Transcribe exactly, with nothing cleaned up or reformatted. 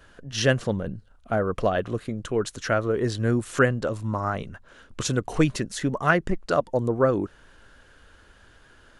"Gentleman," I replied, looking towards the traveller, "is no friend of mine, but an acquaintance whom I picked up on the road."